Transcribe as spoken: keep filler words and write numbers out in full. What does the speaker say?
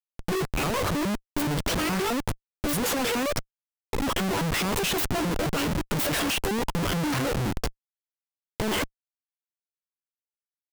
empathisches Verhalten zu verstehen und anzuwenden.